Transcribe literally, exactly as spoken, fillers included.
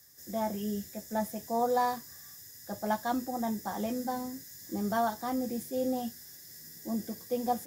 dari kepala sekolah, kepala kampung dan Pak Lembang membawa kami di sini untuk tinggal